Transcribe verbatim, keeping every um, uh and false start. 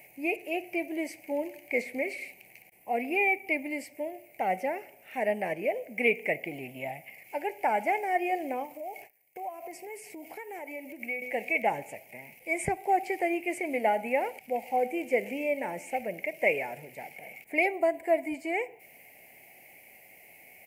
ये एक table spoon किशमिश और ये एक टेबल स्पून ताज़ा हरा नारियल ग्रेट करके ले लिया है। अगर ताज़ा नारियल ना हो तो आप इसमें सूखा नारियल भी ग्रेट करके डाल सकते हैं। इन सबको अच्छे तरीके से मिला दिया। बहुत ही जल्दी ये नाश्ता बनकर तैयार हो जाता है। फ्लेम बंद कर दीजिए